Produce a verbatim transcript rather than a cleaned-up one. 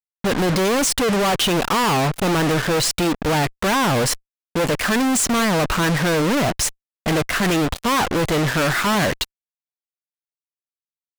But Medea stood watching all from under her steep black brows, with a cunning smile upon her lips, and a cunning plot within her heart.